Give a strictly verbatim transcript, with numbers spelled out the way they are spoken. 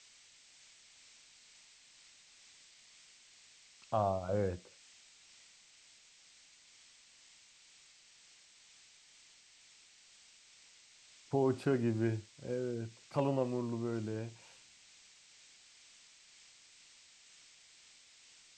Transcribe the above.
Aa, evet. Poğaça gibi. Evet. Kalın hamurlu böyle.